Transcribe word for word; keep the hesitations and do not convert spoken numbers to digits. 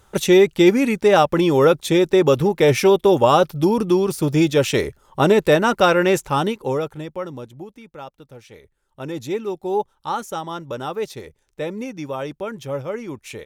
છે કેવી રીતે આપણી ઓળખ છે તે બધું કહેશો તો વાત દૂર દૂર સુધી જશે અને તેના કારણે સ્થાનિક ઓળખને પણ મજબૂતી પ્રાપ્ત થશે અને જે લોકો આ સામાન બનાવે છે તેમની દિવાળી પણ ઝળહળી ઉઠશે.